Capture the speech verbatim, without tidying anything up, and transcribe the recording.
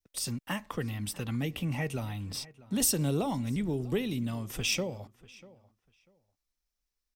and acronyms that are making headlines. Listen along and you will really know for sure.